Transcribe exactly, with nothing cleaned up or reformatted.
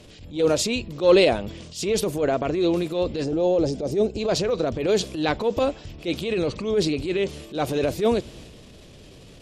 y aún así golean. Si esto fuera partido único, desde luego la situación iba a ser otra, pero es la Copa que quieren los clubes y que quiere la Federación.